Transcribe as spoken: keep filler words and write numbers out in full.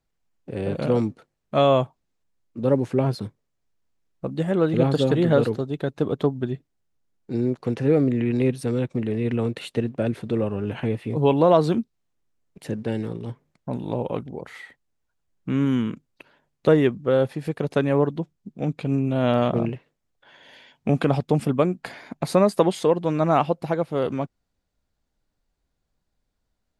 آه اه. ترامب. آه. ضربه في لحظة. طب دي حلوة، دي في كنت لحظة واحدة اشتريها يا ضربه. اسطى، دي كانت تبقى توب دي. مم، كنت هتبقى مليونير، زمانك مليونير لو انت اشتريت بألف دولار ولا حاجة فيهم. والله العظيم. صدقني والله. الله اكبر. امم. طيب، آه، في فكرة تانية برضو. ممكن قول آه، لي. ممكن احطهم في البنك. اصل انا اسطى بص برضو ان انا احط حاجة في